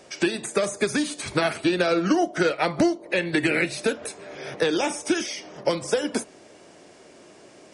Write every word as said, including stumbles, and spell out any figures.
Stets das Gesicht nach jener Luke am Bugende gerichtet, elastisch und selbst